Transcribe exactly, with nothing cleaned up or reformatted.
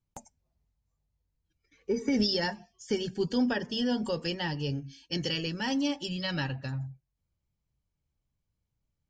Ese día se disputó un partido en Copenhague entre Alemania y Dinamarca.